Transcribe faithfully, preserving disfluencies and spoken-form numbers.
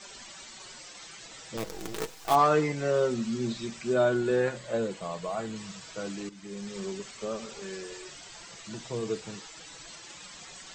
Aynı müziklerle, evet abi, aynı müziklerle ilgileniyor olup da e, bu konuda